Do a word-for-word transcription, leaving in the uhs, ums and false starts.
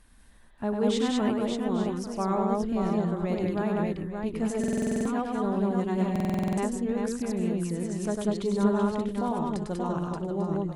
I wish I might once borrow the pen of a ready writer, because it is helpful knowing that I have passed through experiences such as do not often fall to the lot of a woman.